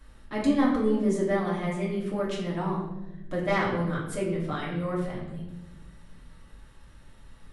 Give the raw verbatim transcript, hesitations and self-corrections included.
I do not believe Isabella has any fortune at all, but that will not signify in your family.